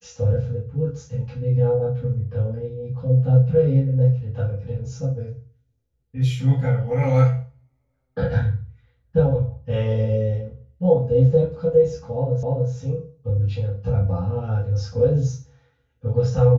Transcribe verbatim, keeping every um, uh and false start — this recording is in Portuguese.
história. Eu falei, putz, tem que ligar lá pro Vitão e, e contar pra ele, né? Que ele tava querendo saber. Fechou, cara. Bora lá. Então, é... bom, desde a época da escola, assim, quando tinha trabalho, as coisas, eu gostava